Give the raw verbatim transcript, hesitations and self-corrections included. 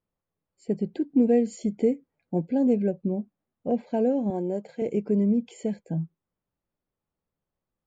Cette toute nouvelle cité, en plein développement, offre alors un attrait économique certain.